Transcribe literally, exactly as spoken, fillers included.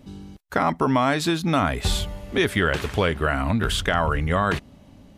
Compromise is nice if you're at the playground or scouring yards.